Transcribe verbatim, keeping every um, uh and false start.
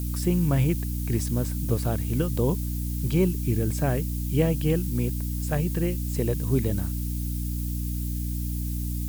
ᱵᱚᱠᱥᱤᱝ ᱢᱟᱹᱦᱤᱛ ᱠᱨᱤᱥᱢᱟᱥ ᱫᱚᱥᱟᱨ ᱦᱤᱞᱳᱜ ᱫᱚ ᱜᱮᱞ ᱤᱨᱟᱹᱞ ᱥᱟᱭ ᱮᱭᱟᱭᱜᱮᱞ ᱢᱤᱛ ᱥᱟᱹᱦᱤᱛ ᱨᱮ ᱥᱮᱞᱮᱫ ᱦᱩᱭ ᱞᱮᱱᱟ ᱾